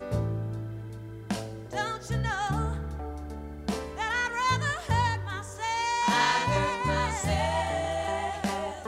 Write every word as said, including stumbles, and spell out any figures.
Don't you know that I'd rather hurt myself? I hurt myself.